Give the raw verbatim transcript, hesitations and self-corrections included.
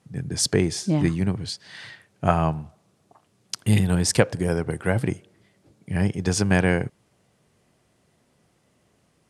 the, the space, yeah. the universe. Um, and, you know, it's kept together by gravity, right? It doesn't matter